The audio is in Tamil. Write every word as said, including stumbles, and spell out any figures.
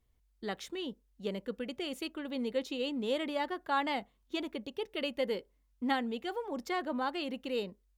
லக்ஷ்மி, எனக்கு பிடித்த இசைக்குழுவின் நிகழ்ச்சியை நேரடியாகக் காண எனக்கு டிக்கெட் கிடைத்தது. நான் மிகவும் உற்சாகமாக இருக்கிறேன்.